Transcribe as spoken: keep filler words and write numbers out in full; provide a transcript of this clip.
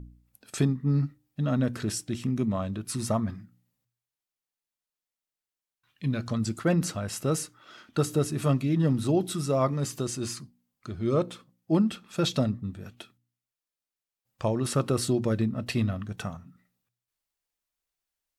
finden in einer christlichen Gemeinde zusammen. In der Konsequenz heißt das, dass das Evangelium so zu sagen ist, dass es gehört und verstanden wird. Paulus hat das so bei den Athenern getan.